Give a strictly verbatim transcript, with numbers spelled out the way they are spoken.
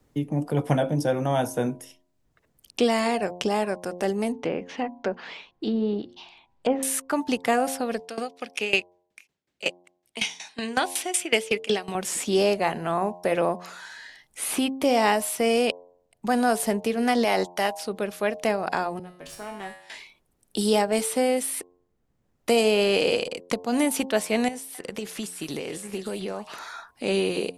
Y como que lo pone a pensar uno bastante. Claro, claro, totalmente, exacto. Y es complicado sobre todo porque eh, no sé si decir que el amor ciega, ¿no? Pero sí te hace, bueno, sentir una lealtad súper fuerte a, a una persona. Y a veces te, te pone en situaciones difíciles, digo yo. Eh,